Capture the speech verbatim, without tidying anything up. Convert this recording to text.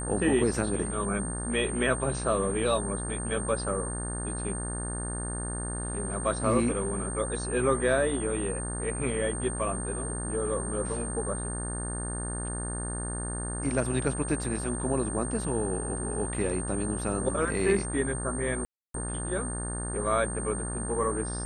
o un poco Sí, de sí, sí, sangre. no, me, me, me ha pasado, digamos, me, me ha pasado. Sí, sí, sí, me ha pasado, Y pero bueno, es, lo es- es lo que hay y oye, hay que ir para adelante, ¿no? Yo lo- me lo tomo un poco así. ¿Y las únicas protecciones son como los guantes o, o- o que ahí también usan... Guantes, eh, tienes también boquilla, que va, te protege un poco lo que es